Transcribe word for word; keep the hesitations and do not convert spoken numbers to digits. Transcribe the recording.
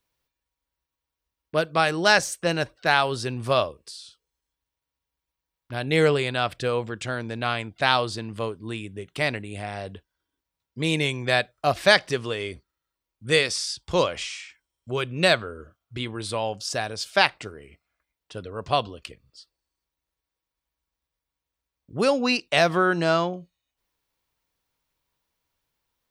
but by less than a thousand votes. Not nearly enough to overturn the nine thousand vote lead that Kennedy had, meaning that effectively this push would never be resolved satisfactory to the Republicans. Will we ever know?